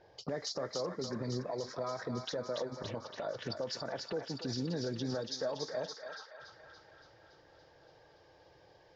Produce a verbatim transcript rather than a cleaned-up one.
Kinect start ook. Dus ik denk dat alle vragen in de chat daar ook nog van getuigen. Dus dat is gewoon echt tof om te zien. En zo zien wij het zelf ook echt.